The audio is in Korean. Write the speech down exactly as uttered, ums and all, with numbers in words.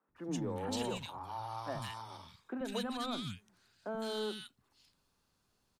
중요. 아. 네. 그런데 뭐냐면 어